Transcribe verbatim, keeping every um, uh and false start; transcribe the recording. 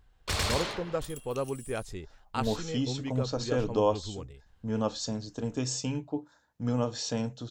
নরোত্তম দাসের পদাবলিতে আছে um ofício como sacerdocio, mil novecentos e trinta e cinco, mil novecentos